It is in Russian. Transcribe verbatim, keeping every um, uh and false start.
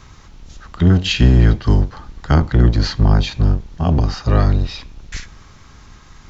включи ютуб как люди смачно обосрались.